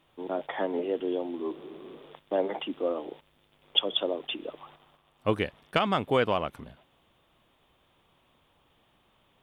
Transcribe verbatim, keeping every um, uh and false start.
ငါခံနေတဲ့တို့ရောမလို့နိုင်မထိတော့ဘူး၆ချက်လောက်ထိတာပါဟုတ်ကဲ့ကားမှန်ကွဲသွားလားခင်ဗျာ